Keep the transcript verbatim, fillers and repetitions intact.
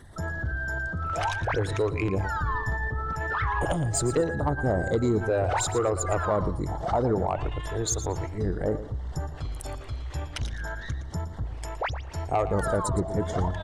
Let's go to Ida. So we didn't knock uh, any of the Squirtles up onto the other water, but there's some over here, right? I don't know if that's a good picture.